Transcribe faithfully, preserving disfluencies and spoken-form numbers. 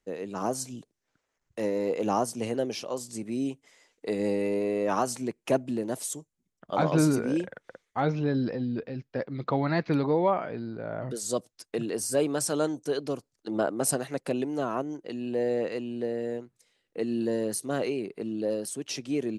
آه، العزل. آه، العزل هنا مش قصدي بيه آه، عزل الكابل نفسه. انا قصدي عزل بيه عزل ال- ال- الت- المكونات اللي جوه ال- بالظبط ال- ازاي مثلا تقدر م- مثلا احنا اتكلمنا عن ال ال ال اسمها ايه السويتش جير